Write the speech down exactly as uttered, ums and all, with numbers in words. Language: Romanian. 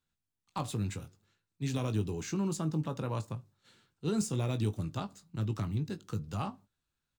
Absolut niciodată. Nici la Radio douăzeci și unu nu s-a întâmplat treaba asta. Însă la Radio Contact, mi-aduc aminte că da,